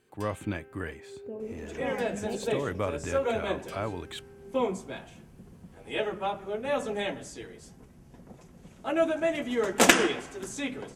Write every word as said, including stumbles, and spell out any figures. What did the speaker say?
Roughneck Grace. Yeah. Story about a dead cow. I will explain. Phone Smash, and the ever-popular Nails and Hammers series. I know that many of you are curious to the secrets